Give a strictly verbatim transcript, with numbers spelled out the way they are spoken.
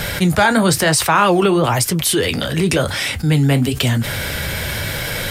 Mine børn er hos deres far og Ole ud at rejse, det betyder ikke noget, ligeglad. Men man vil gerne